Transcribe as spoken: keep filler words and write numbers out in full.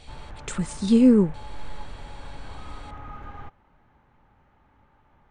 It was you.